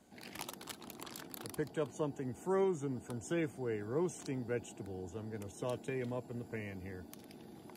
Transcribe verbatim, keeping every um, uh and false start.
I picked up something frozen from Safeway, roasting vegetables. I'm gonna saute them up in the pan here.